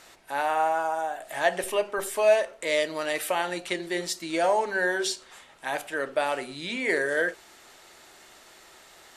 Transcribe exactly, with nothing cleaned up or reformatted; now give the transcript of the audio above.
uh, had the flipper foot, and when I finally convinced the owners, after about a year,